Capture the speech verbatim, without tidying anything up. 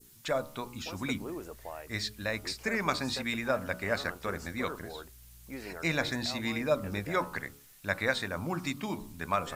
chato y sublime. Es la extrema sensibilidad la que hace actores mediocres. Es la sensibilidad mediocre la que hace la multitud de malos